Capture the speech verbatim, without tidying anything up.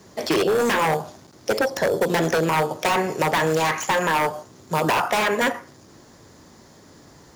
chuyển màu cái thuốc thử của mình từ màu cam, màu vàng nhạt sang màu màu đỏ cam á.